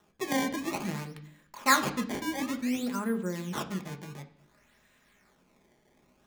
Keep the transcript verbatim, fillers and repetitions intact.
The man took his hand, crossed the then and green outer room, and opened it.